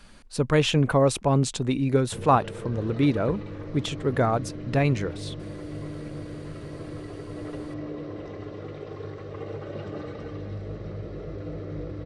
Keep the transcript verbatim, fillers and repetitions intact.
Suppression corresponds to the ego's flight from the libido, which it regards dangerous.